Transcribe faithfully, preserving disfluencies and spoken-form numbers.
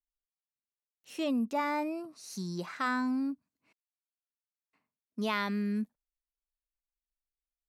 训瞻喜夯，念